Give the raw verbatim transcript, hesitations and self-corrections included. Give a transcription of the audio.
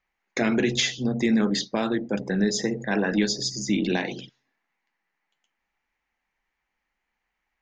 Cambridge no tiene obispado y pertenece a la Diócesis de Ely.